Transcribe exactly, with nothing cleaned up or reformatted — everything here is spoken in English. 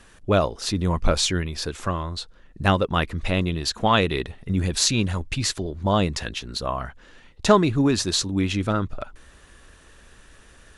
"Well, Signor Pastrini," said Franz, "now that my companion is quieted, and you have seen how peaceful my intentions are, tell me who is this Luigi Vampa?"